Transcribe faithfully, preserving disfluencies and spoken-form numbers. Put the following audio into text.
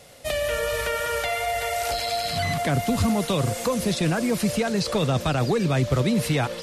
Cartuja Motor, concesionario oficial Skoda para Huelva y provincia.